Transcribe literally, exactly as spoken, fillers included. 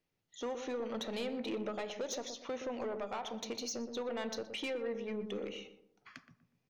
So führen Unternehmen, die im Bereich Wirtschaftsprüfung oder Beratung tätig sind, sogenannte Peer Review durch.